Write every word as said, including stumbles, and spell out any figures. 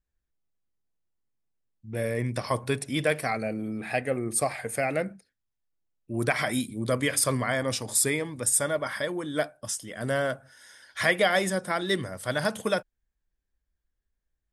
ب- انت حطيت ايدك على الحاجة الصح فعلا. وده حقيقي، وده بيحصل معايا انا شخصيا، بس انا بحاول لا، اصلي انا حاجة عايز اتعلمها فانا هدخل